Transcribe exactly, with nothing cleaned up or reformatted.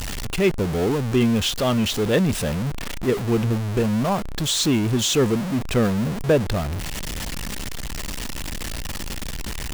capable of being astonished at anything, it would have been not to see his servant return at bedtime.